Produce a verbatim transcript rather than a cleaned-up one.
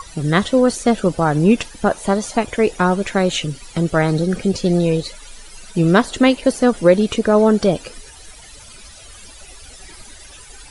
The matter was settled by mute but satisfactory arbitration, and Brandon continued, "You must make yourself ready to go on deck.